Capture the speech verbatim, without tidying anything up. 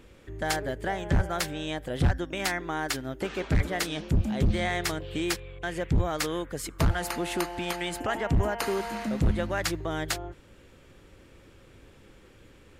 Traindo as novinhas, trajado bem armado, não tem que perder a linha. A ideia é manter, nós é porra louca. Se pá nós puxa o pino e explode a porra toda. Bagulho de água de band.